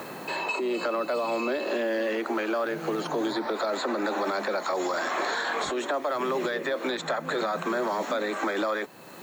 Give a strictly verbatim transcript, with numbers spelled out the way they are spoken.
कि कनौटा गांव में एक महिला और एक पुरुष को किसी प्रकार से बंधक बना के रखा हुआ है। सूचना पर हम लोग गए थे अपने स्टाफ के साथ में, वहां पर एक महिला और एक